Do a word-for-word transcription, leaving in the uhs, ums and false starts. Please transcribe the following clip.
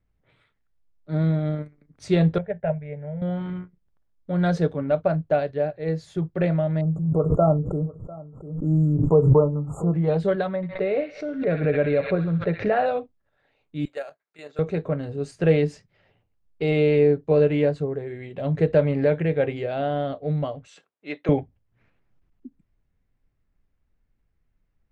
Mm, siento que también un- una segunda pantalla es supremamente importante. Y pues bueno, sería solamente eso, le agregaría pues un teclado y ya, pienso que con esos tres eh, podría sobrevivir, aunque también le agregaría un mouse. ¿Y tú?